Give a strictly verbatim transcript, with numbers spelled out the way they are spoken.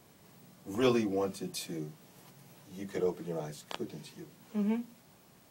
really wanted to, you could open your eyes, couldn't you? Mm-hmm.